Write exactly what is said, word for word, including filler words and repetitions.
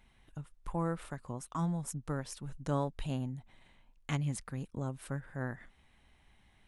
of poor Freckles almost burst with dull pain and his great love for her.